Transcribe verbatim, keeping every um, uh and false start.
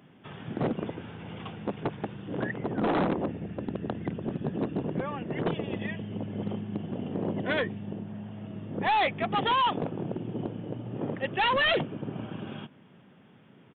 Hey, ¿qué pasó? ¿Está, güey?